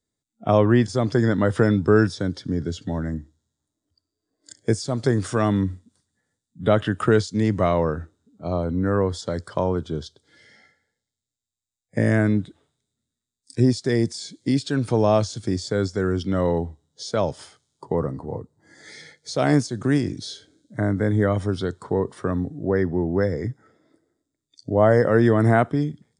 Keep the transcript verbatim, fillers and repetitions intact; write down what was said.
I'll read something that my friend Bird sent to me this morning. It's something from Doctor Chris Niebauer, a neuropsychologist. And he states, Eastern philosophy says there is no self, quote unquote. Science agrees. And then he offers a quote from Wei Wu Wei. Why are you unhappy?